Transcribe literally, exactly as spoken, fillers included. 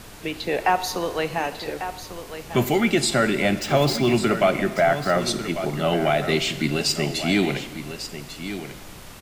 Me too. Absolutely had to. Absolutely had Before we get started, Ann, tell us a little bit about your background so people know why they should be listening to you when it